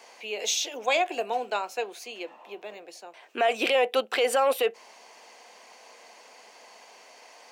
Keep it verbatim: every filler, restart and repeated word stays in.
Puis je voyais que le monde dansait aussi, il a, il a bien aimé ça. Malgré un taux de présence